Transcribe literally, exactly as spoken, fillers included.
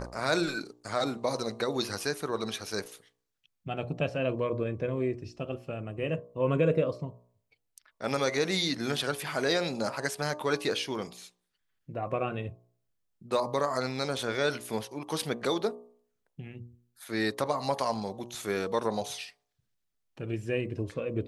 هل هل بعد ما اتجوز هسافر ولا مش هسافر؟ ما انا كنت اسالك برضو، انت ناوي تشتغل في مجالك؟ هو مجالك ايه اصلا؟ انا مجالي اللي انا شغال فيه حاليا حاجه اسمها كواليتي اشورنس. ده عباره عن ايه؟ ده عباره عن ان انا شغال في مسؤول قسم الجوده مم. في تبع مطعم موجود في بره مصر. طب ازاي بتوصل